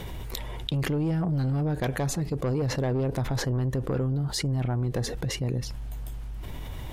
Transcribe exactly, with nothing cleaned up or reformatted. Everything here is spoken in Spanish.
Incluía una nueva carcasa que podía ser abierta fácilmente por uno sin herramientas especiales.